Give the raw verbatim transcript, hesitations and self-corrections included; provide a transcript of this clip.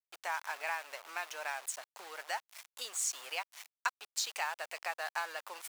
a grande maggioranza curda in Siria, appiccicata, attaccata al confine